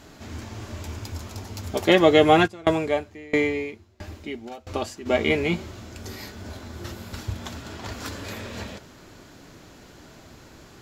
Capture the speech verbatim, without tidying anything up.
Oke, bagaimana cara mengganti keyboard Toshiba ini?